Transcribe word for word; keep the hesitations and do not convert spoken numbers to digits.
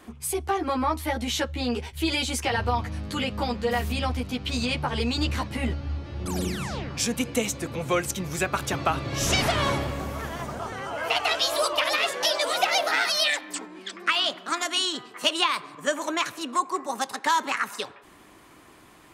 C'est pas le moment de faire du shopping. Filez jusqu'à la banque. Tous les comptes de la ville ont été pillés par les mini-crapules. Je déteste qu'on vole ce qui ne vous appartient pas. Faites un bisou au carrelage et il ne vous arrivera rien. Allez, on obéit. C'est bien. Je vous remercie beaucoup pour votre coopération.